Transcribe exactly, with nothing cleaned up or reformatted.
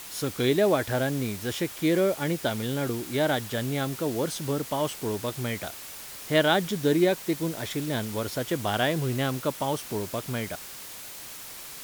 सकयल्या वाठारांनी जशें केरळ आनी तमिळनाडू ह्या राज्यांनी आमकां वर्सभर पावस पळोवपाक मेळटा. हें राज्य दर्याक तेंकून आशिल्ल्यान वर्साचे बाराय म्हयने आमकां पावस पळोवपाक मेळटा.